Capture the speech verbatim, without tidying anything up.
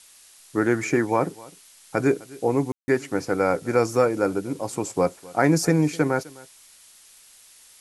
Böyle bir şey var. Hadi onu bunu geç mesela. Biraz daha ilerledin. Asos var. Aynı senin işte